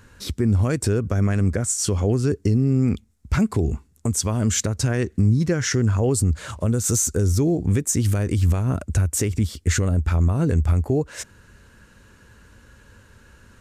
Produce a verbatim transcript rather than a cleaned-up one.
Ich bin heute bei meinem Gast zu Hause in Pankow. Und zwar im Stadtteil Niederschönhausen. Und das ist so witzig, weil ich war tatsächlich schon ein paar Mal in Pankow.